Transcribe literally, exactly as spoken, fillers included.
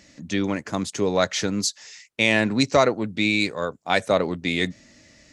do when it comes to elections. And we thought it would be, or I thought it would be a